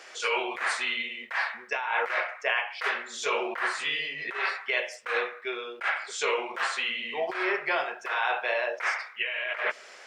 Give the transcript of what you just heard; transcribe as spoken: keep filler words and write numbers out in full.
Sow the seed, direct action. Sow the seed, it gets the goods. Sow the seed, we're gonna divest. Yeah.